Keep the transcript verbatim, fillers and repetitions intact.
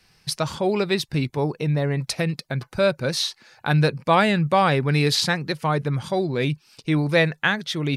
It's the whole of his people in their intent and purpose, and that by and by, when he has sanctified them wholly, he will then actually